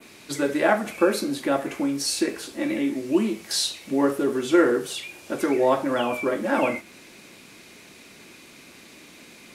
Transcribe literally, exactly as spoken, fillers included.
is that the average person's got between six and eight weeks worth of reserves that they're walking around with right now. And